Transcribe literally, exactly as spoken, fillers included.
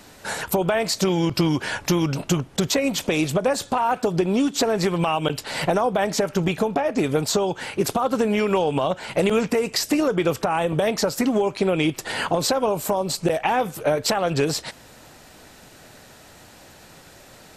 for banks to, to, to, to, to change pace, but that's part of the new challenging environment, and now banks have to be competitive, and so it's part of the new normal, and it will take still a bit of time. Banks are still working on it. On several fronts they have uh, challenges.